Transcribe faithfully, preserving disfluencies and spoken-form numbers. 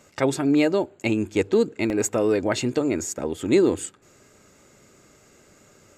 causan miedo e inquietud en el estado de Washington, en Estados Unidos.